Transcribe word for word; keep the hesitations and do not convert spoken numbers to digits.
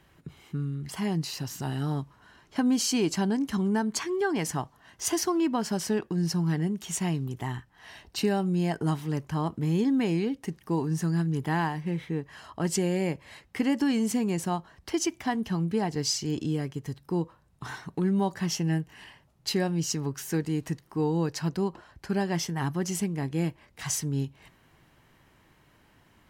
음, 사연 주셨어요. 현미 씨, 저는 경남 창녕에서 새송이버섯을 운송하는 기사입니다. 주현미의 러브레터 매일매일 듣고 운송합니다. 흐흐. 어제 그래도 인생에서 퇴직한 경비 아저씨 이야기 듣고 울먹하시는 주현미 씨 목소리 듣고 저도 돌아가신 아버지 생각에 가슴이